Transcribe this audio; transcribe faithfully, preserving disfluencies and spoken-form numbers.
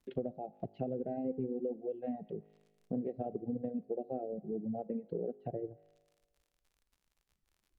थोड़ा सा अच्छा लग रहा है कि वो लोग बोल रहे हैं, तो उनके साथ घूमने में थोड़ा सा और वो घुमा देंगे तो और अच्छा रहेगा।